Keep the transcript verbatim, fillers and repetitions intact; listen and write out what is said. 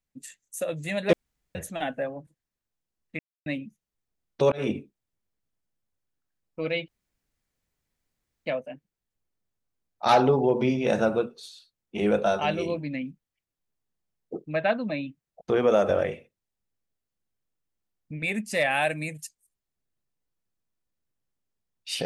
सब्जी मतलब में आता है वो? नहीं। तोरई। तोरई क्या होता है? आलू गोभी ऐसा कुछ, ये बता आलू देंगे। गोभी नहीं। बता दूं मैं ही? तो ही बता दे भाई। मिर्च है यार, मिर्च।